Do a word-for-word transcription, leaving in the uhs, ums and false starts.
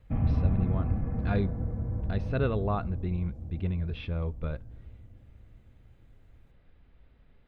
seventy-one. I I said it a lot in the beginning beginning of the show, but